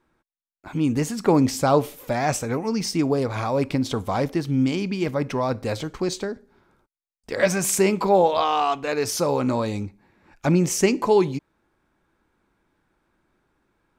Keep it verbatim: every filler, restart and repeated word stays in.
I mean, this is going south fast. I don't really see a way of how I can survive this. Maybe if I draw a Desert Twister. There's a sinkhole. Oh, that is so annoying. I mean, sinkhole...